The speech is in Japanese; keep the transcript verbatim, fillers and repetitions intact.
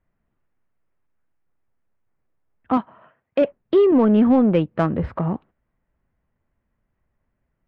あ、え、院も日本で行ったんですか？